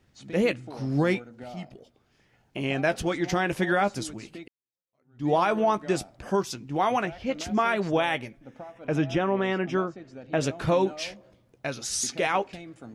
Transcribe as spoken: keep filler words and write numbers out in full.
They had great people. And that's what you're trying to figure out this week. Do I want this person? Do I want to hitch my wagon as a general manager, as a coach, as a scout?